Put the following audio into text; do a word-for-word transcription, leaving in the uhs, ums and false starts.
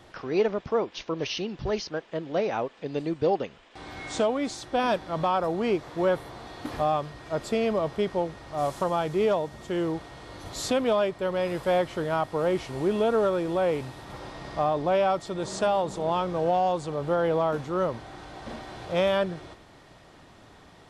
creative approach for machine placement and layout in the new building. So we spent about a week with um, a team of people uh, from Ideal to simulate their manufacturing operation. We literally laid uh, layouts of the cells along the walls of a very large room. And